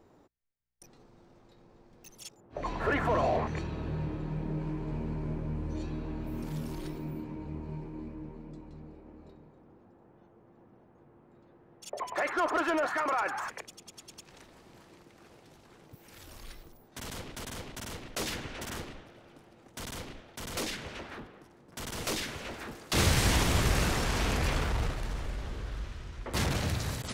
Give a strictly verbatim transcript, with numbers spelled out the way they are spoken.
Free for all. Take no prisoners, comrades!